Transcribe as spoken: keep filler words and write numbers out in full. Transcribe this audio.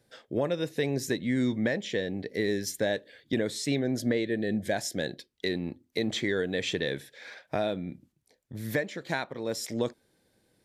One of the things that you mentioned is that, you know, Siemens made an investment in into your initiative. Um, venture capitalists look